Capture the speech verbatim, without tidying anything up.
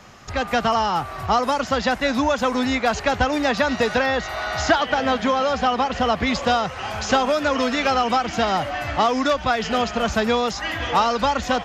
Català. El Barça ja té dues Eurolligues, Catalunya ja en té tres, salten els jugadors del Barça a la pista, segona Eurolliga del Barça. Europa és nostra, senyors, el Barça